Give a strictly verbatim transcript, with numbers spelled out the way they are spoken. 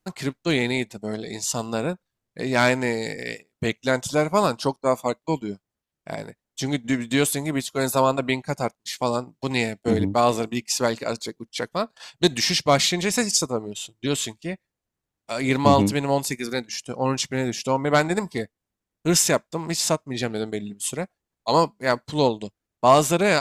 Kripto yeniydi böyle insanların. E, yani e, beklentiler falan çok daha farklı oluyor. Yani çünkü di- diyorsun ki Bitcoin zamanında bin kat artmış falan. Bu niye Hı böyle? hı. Bazıları bir ikisi belki artacak uçacak falan. Ve düşüş başlayınca ise hiç satamıyorsun. Diyorsun ki "Aa, Hı hı. yirmi altı binim on sekiz bine düştü. on üç bine düştü. on bine." Ben dedim ki hırs yaptım. Hiç satmayacağım dedim belli bir süre. Ama yani pul oldu. Bazıları